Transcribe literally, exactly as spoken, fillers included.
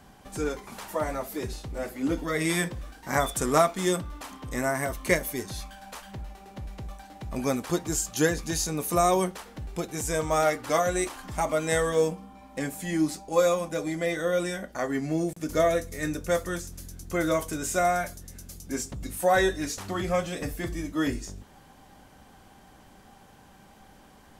to frying our fish. Now if you look right here, I have tilapia and I have catfish. I'm gonna put this dredge dish in the flour, put this in my garlic habanero infused oil that we made earlier. I removed the garlic and the peppers, put it off to the side. This the fryer is three hundred fifty degrees.